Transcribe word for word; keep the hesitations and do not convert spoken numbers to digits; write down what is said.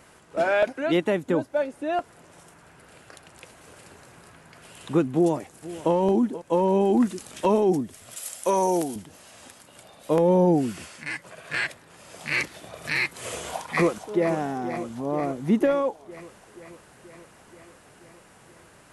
Euh, plus, Viens t'inviter. Plus par ici. Good boy. Old, old, old, old, old. Good guy. Vito.